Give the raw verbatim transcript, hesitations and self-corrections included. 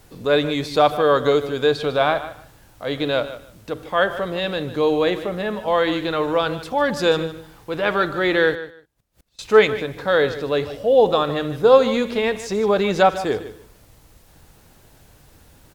letting you suffer or go through this or that? Are you going to depart from him and go away from him? Or are you going to run towards him with ever greater strength and courage to lay hold on him, though you can't see what he's up to?